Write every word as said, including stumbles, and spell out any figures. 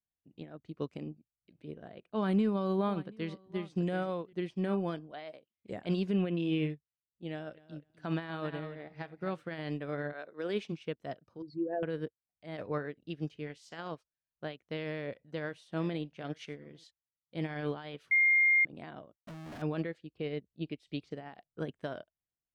you know, people can be like, oh, I knew all along, oh, but there's, there's along, no, there's, there's no one way. Yeah. And even when you, you know, you come out or have a girlfriend or a relationship that pulls you out of the, or even to yourself, like there, there are so many junctures in our life coming out. I wonder if you could, you could speak to that, like the,